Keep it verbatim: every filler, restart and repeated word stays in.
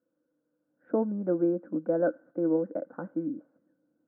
show me the way to Gallop Stables at Pasir Ris.